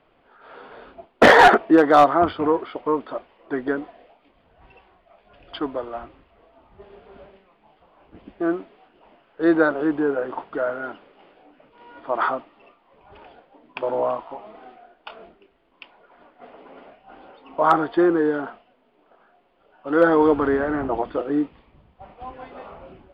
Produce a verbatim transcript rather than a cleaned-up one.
iyo gaar ahaan shucuubta degan Jubbaland in ciidan ciideeda ay ku gaaraan farxad barwaaqo waxaan rajaynayaa walaahi uga baryaa inay noqoto ciid